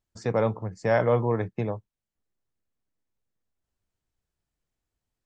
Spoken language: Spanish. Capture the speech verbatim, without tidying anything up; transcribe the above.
no sé, para un comercial o algo por el estilo.